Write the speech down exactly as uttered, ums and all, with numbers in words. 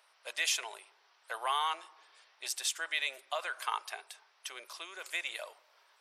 Additionally, Iran is distributing other content to include a video